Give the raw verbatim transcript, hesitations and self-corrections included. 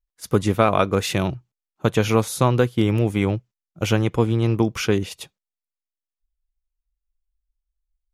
Spodziewała go się, chociaż rozsądek jej mówił, że nie powinien był przyjść.